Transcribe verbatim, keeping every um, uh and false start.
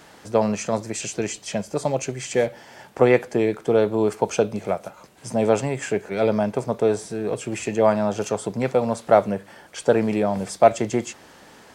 Dolny Śląsk dwieście czterdzieści tysięcy. To są oczywiście projekty, które były w poprzednich latach. Z najważniejszych elementów no to jest oczywiście działania na rzecz osób niepełnosprawnych, cztery miliony, wsparcie dzieci.